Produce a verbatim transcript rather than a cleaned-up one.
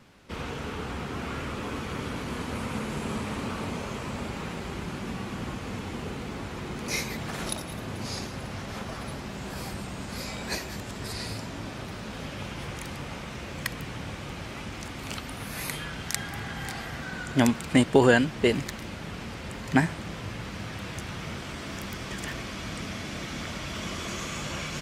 nhom này po hấn đến nè